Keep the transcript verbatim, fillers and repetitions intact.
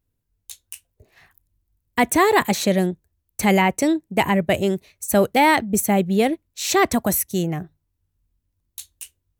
A tara ashirin, talatin da arba'in sau ɗaya bisa biyar sha takwas kenan.